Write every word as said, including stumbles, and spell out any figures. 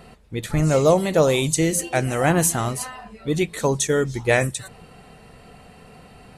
Between the Low Middle Ages and the Renaissance, viticulture began to flourish.